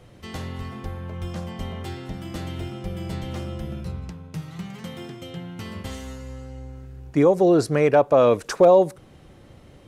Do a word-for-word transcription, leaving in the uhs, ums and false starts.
The oval is made up of twelve